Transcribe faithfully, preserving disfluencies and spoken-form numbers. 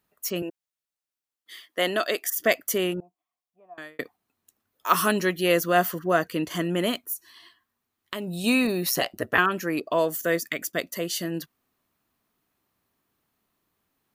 expecting, they're not expecting, you know, a hundred years worth of work in ten minutes. And you set the boundary of those expectations.